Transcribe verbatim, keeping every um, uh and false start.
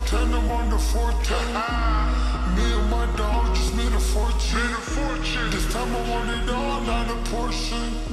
Turn them on the fourteen. Me and my dog just made a fortune. This time I want it all, not a portion.